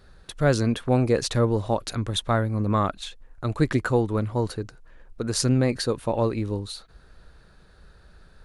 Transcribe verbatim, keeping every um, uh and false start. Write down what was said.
To present, one gets terrible hot and perspiring on the march, and quickly cold when halted, but the sun makes up for all evils.